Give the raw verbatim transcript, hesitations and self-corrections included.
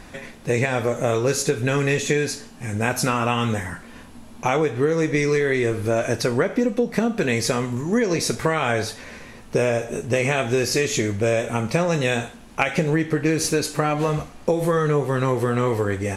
They have a, a list of known issues, and that's not on there. I would really be leery of, uh, it's a reputable company, so I'm really surprised that they have this issue. But I'm telling you, I can reproduce this problem over and over and over and over again.